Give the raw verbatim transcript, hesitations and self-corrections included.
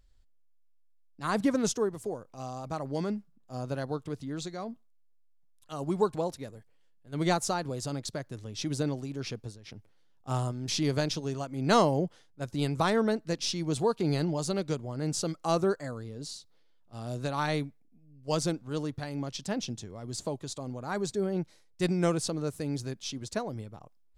Now, I've given the story before uh, about a woman uh, that I worked with years ago. Uh, we worked well together, and then we got sideways unexpectedly. She was in a leadership position. Um, she eventually let me know that the environment that she was working in wasn't a good one in some other areas uh, that I wasn't really paying much attention to. I was focused on what I was doing, didn't notice some of the things that she was telling me about.